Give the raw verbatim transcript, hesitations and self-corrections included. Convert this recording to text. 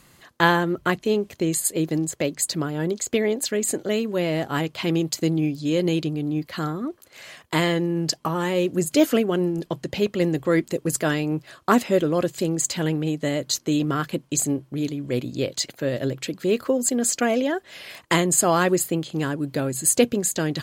Um, I think this even speaks to my own experience recently, where I came into the new year needing a new car, and I was definitely one of the people in the group that was going, I've heard a lot of things telling me that the market isn't really ready yet for electric vehicles in Australia, and so I was thinking I would go as a stepping stone to